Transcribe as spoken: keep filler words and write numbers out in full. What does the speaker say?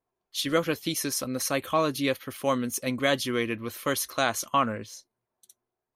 She wrote a thesis on the psychology of performance and graduated with first class honors.